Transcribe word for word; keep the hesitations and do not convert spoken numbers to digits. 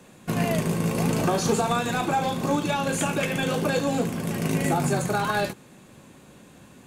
Trošku zaváňa na pravom prúde, ale zaberieme dopredu. Stacia strana je